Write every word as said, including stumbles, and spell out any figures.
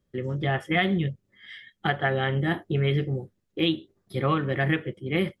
salimos ya hace años a Taganga y me dice como, hey, quiero volver a repetir esto.